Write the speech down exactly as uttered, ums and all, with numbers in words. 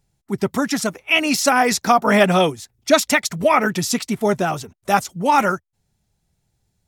with the purchase of any size Copperhead hose. Just text WATER to sixty-four thousand. That's WATER,